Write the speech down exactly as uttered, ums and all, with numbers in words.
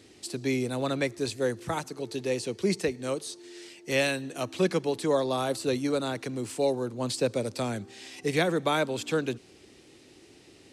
to be. And I want to make this very practical today, so please take notes and applicable to our lives so that you and I can move forward one step at a time. If you have your Bibles, turn to